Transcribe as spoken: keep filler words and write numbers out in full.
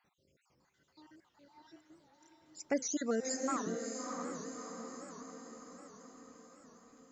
Спасибо, Ислам.